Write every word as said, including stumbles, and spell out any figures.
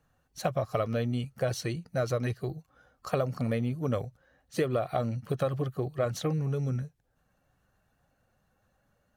साफा खालामनायनि गासै नाजानायखौ खालामखांनायनि उनाव जेब्ला आं फोथारफोरखौ रानस्राव नुनो मोनो